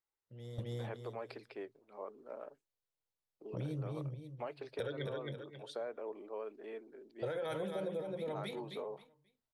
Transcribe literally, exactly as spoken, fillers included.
مين مين بحب مين مايكل كين اللي هو ال- مين اللي هو مين مايكل انت كين ده اللي راجل هو انت راجل المساعد او اللي هو الايه اللي بيخدم راجل عجوز ده اللي اللي مربيه. عجوز اه.